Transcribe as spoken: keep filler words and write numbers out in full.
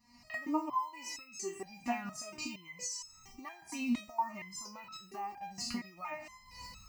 and among all these faces that he found so tedious, none seemed to bore him so much as that of his pretty wife.